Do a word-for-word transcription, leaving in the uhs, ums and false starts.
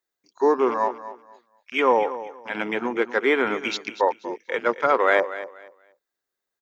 corrono, io nella mia lunga carriera ne ho visti pochi, e Lautaro è